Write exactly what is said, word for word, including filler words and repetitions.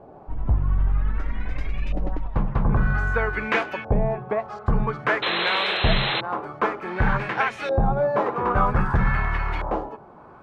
Serving up a bad batch, too much bacon on it, bacon on it, bacon on it. I said I'm